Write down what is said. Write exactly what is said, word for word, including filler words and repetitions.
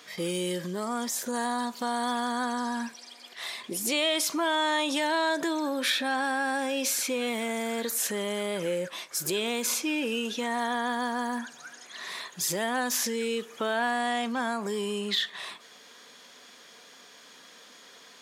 И вновь слова. Здесь моя душа и сердце, здесь и я. Засыпай, малыш.